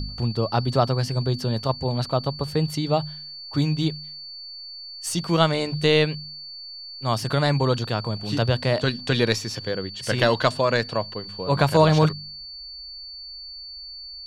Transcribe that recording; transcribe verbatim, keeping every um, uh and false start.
appunto abituato a queste competizioni, è troppo una squadra troppo offensiva, quindi sicuramente no, secondo me Embolo giocherà come punta. Chi, perché togli, toglieresti Seferovic, sì, perché Okafor è troppo in fuori. Okafor è molto